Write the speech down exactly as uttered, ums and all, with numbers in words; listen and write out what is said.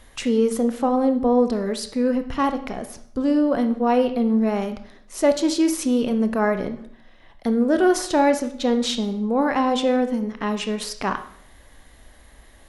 Trees and fallen boulders grew hepaticas, blue and white and red, such as you see in the garden, and little stars of gentian more azure than the azure sky.